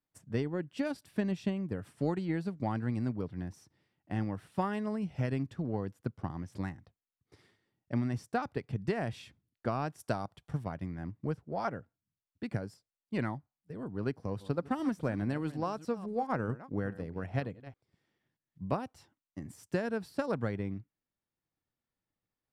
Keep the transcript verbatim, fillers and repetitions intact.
They were just finishing their forty years of wandering in the wilderness and were finally heading towards the promised land. And when they stopped at Kadesh, God stopped providing them with water because, you know, they were really close to the promised land and there was lots of water where they were heading. But instead of celebrating,